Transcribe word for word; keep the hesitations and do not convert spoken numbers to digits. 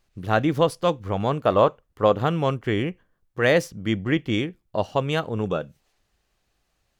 Vladivostok ভ্ৰমণকালত প্ৰধানমন্ত্ৰীৰ press বিবৃতিৰ অসমীয়া অনুবাদ